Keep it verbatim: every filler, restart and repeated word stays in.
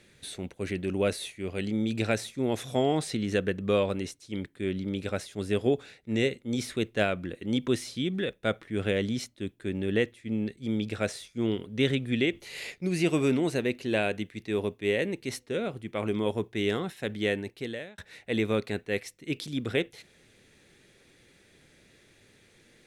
Son projet de loi sur l'immigration en France, Elisabeth Borne estime que l'immigration zéro n'est ni souhaitable ni possible, pas plus réaliste que ne l'est une immigration dérégulée. Nous y revenons avec la députée européenne, questeur du Parlement européen, Fabienne Keller. Elle évoque un texte équilibré.